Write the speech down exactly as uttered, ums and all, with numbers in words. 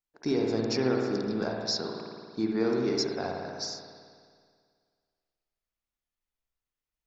The adventure of the new episode. He really is a badass.